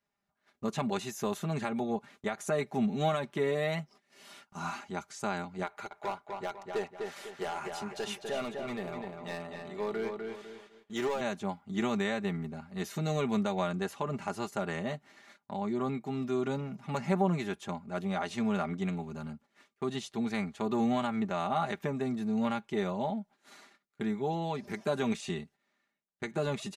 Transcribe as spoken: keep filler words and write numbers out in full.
너 참 멋있어. 수능 잘 보고 약사의 꿈 응원할게. 아, 약사요. 약학과, 약대. 야, 진짜 쉽지 않은 꿈이네요. 예, 이거를 이뤄야죠. 이뤄내야 됩니다. 예, 수능을 본다고 하는데 서른다섯 살에 어, 이런 꿈들은 한번 해보는 게 좋죠. 나중에 아쉬움을 남기는 것보다는. 효진 씨 동생, 저도 응원합니다. 에프엠 대행진 응원할게요. 그리고 백다정 씨. 백다정 씨,